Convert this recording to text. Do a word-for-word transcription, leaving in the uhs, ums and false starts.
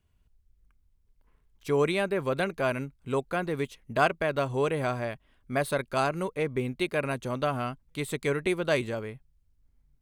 ਚੋਰੀਆਂ ਦੇ ਵੱਧਣ ਕਾਰਨ ਲੋਕਾਂ ਦੇ ਵਿੱਚ ਡਰ ਪੈਦਾ ਹੋ ਰਿਹਾ ਹੈ, ਮੈਂ ਸਰਕਾਰ ਨੂੰ ਇਹ ਬੇਨਤੀ ਕਰਨਾ ਚਾਹੁੰਦਾ ਹਾਂ ਕਿ ਸਿਕਿਉਰਿਟੀ ਵਧਾਈ ਜਾਵੇ।